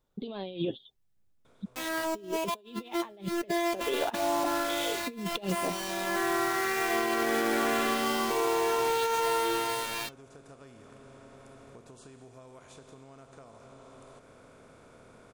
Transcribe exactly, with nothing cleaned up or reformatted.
encima de ellos. Sí, eso vive a la expectativa. Me encanta. تتغير وتصيبها وحشة ونكارة